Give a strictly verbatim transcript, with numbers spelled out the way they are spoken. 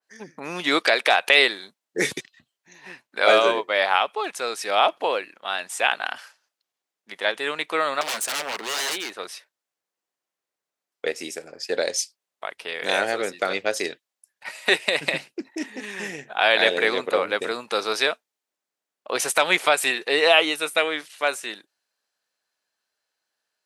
Mm, yuca, Alcatel. No, pues Apple, socio, Apple, manzana. Literal tiene un icono de una manzana mordida ahí, socio. Pues sí, socio, si era eso. Para que veas. No, está muy fácil. A ver, le pregunto, le pregunto, socio. Oh, esa está muy fácil. Ay, esa está muy fácil.